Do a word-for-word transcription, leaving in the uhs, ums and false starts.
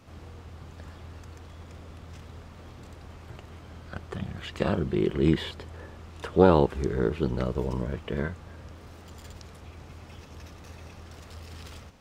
I think there's got to be at least twelve here. There's another one right there.